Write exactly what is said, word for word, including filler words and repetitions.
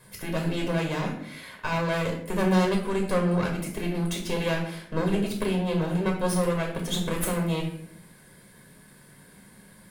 treba viedla ja, ale teda najmä kvôli tomu, aby tí triedni učitelia mohli byť pri mne, mohli ma pozorovať, pretože predsa nie